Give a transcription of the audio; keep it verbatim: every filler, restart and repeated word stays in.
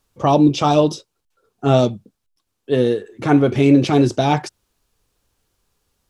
problem child, uh, uh, kind of a pain in China's back.